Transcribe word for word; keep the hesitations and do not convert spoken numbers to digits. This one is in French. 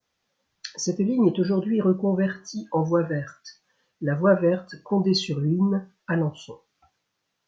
Cette ligne est aujourd'hui reconvertie en voie verte, la voie verte Condé-sur-Huisne - Alençon.